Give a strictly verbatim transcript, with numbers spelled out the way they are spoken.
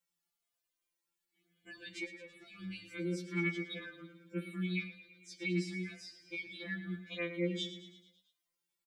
Material funding for this project are the free space rest and camera package.